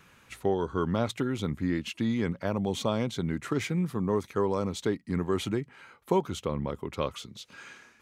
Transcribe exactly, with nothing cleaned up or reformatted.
For her master's and P H D in animal science and nutrition from North Carolina State University, focused on mycotoxins.